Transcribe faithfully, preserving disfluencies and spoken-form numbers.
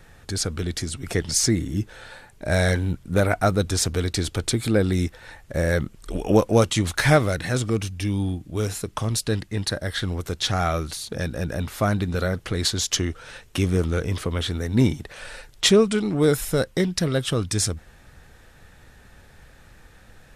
disabilities we can see, and there are other disabilities, particularly um, w- what you've covered has got to do with the constant interaction with the child and, and, and finding the right places to give them the information they need. Children with uh, intellectual disabilities